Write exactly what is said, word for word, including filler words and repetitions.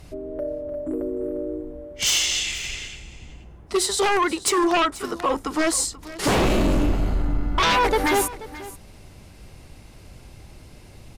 Shh. This is already too hard for the both of us. Oh, the